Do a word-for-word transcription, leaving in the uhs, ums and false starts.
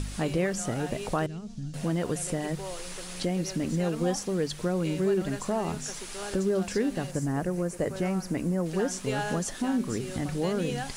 I dare say that quite often, when it was said, James McNeill Whistler is growing rude and cross, the real truth of the matter was that James McNeill Whistler was hungry and worried.